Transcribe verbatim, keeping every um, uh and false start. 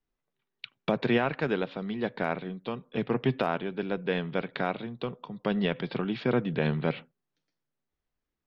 Patriarca della famiglia Carrington, è proprietario della Denver-Carrington Compagnia Petrolifera di Denver.